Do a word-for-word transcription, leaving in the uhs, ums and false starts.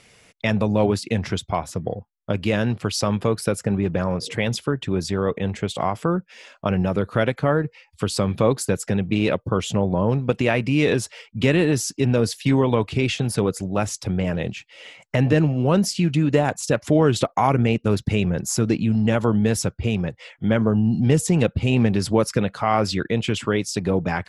and the lowest interest possible. Again, for some folks, that's going to be a balance transfer to a zero interest offer on another credit card. For some folks, that's going to be a personal loan. But the idea is get it in those fewer locations so it's less to manage. And then once you do that, step four is to automate those payments so that you never miss a payment. Remember, missing a payment is what's going to cause your interest rates to go back